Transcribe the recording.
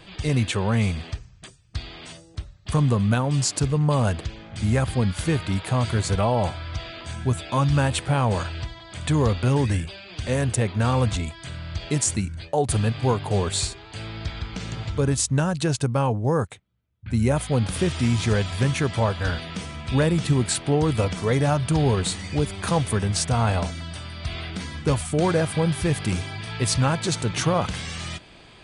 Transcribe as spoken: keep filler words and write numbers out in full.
any terrain. From the mountains to the mud, the F one fifty conquers it all. With unmatched power, durability, and technology, it's the ultimate workhorse. But it's not just about work. The F one fifty is your adventure partner, ready to explore the great outdoors with comfort and style. The Ford F one fifty, it's not just a truck,